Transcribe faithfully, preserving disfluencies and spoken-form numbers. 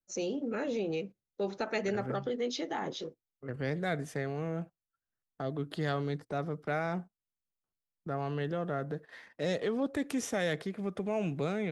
Sim, imagine. O povo tá perdendo É a ver- própria identidade. é verdade, isso aí é uma, algo que realmente dava pra dar uma melhorada. É, eu vou ter que sair aqui que eu vou tomar um banho.